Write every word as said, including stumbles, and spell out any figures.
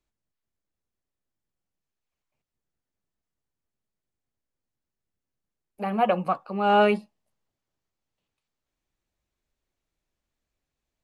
Đang nói động vật không ơi?